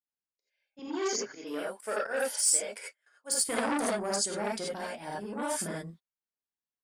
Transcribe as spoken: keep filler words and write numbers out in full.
A music video for Earthsick was filmed and was directed by Abbie Rothman.